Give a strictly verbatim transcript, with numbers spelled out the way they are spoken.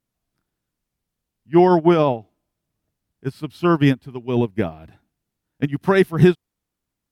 Your will is subservient to the will of God. And you pray for His